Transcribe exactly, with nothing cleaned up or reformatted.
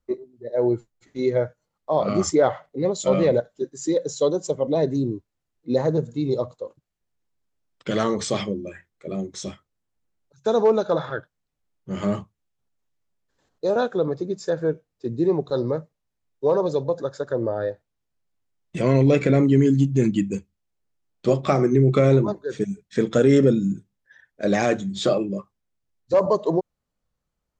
قوي فيها. اه دي اه سياحه، انما السعوديه اه لا، السي- السعوديه تسافر لها ديني، لهدف ديني اكتر. كلامك صح والله، كلامك صح. بس انا بقول لك على حاجه، اها. ايه رايك لما تيجي تسافر تديني مكالمه وانا بظبط لك سكن معايا؟ يا مان والله كلام جميل جدا جدا. توقع مني والله مكالمة بجد. في ال- في القريب ال- العاجل ان شاء الله. ظبط امور.